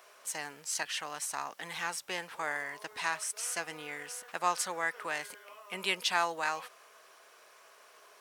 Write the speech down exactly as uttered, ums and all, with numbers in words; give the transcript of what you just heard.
and sexual assault, and has been for the past seven years. I've also worked with Indian child welfare